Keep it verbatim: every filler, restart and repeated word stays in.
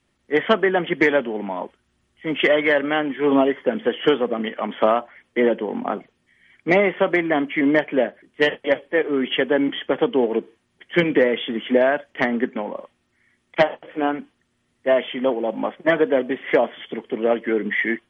hesab edirəm ki, belə də olmalıdır. Çünki əgər mən jurnalistəmsə, söz adamıyamsa, belə də olmalıdır. Mən hesab edirəm ki, ümumiyyətlə, cəmiyyətdə, ölkədə müsbətə doğru bütün dəyişikliklər tənqidlə olar. Tərəflə dəyişikliklər ola bilməz. Nə qədər biz siyasi strukturlar görmüşük.